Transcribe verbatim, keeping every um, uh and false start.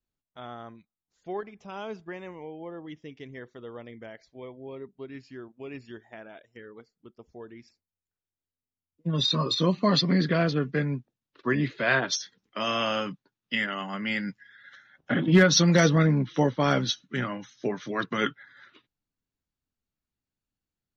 Um, forty times, Brandon. What are we thinking here for the running backs? What what what is your what is your head at here with, with the forties? You know, so so far some of these guys have been pretty fast. Uh, you know, I mean, you have some guys running four fives, you know, four fours, but